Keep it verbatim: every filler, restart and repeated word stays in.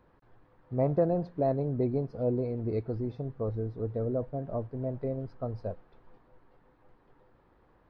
Maintenance planning begins early in the acquisition process with development of the maintenance concept.